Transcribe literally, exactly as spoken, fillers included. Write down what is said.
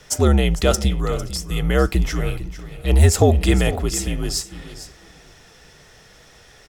wrestler named Dusty Rhodes, the American Dream, and his whole gimmick was he was